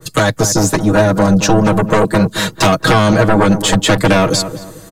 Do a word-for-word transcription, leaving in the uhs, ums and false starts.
practices that you have on jewel never broken dot com. Everyone should check it out.